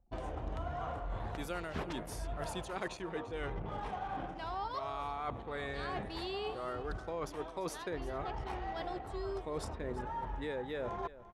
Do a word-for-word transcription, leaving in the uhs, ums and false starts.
These aren't our seats. Our seats are actually right there. No. Ah, playing. Alright, we're close. We're close ting, y'all. Close ting. Yeah, yeah, yeah.